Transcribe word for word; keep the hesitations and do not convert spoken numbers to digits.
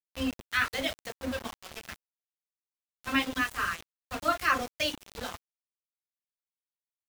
อ่ะแล้วเดี๋ยวจะขึ้นไปบอกเขาได้ไหมทำไมมึงมาสายขอโทษค่ะรถติดหรอ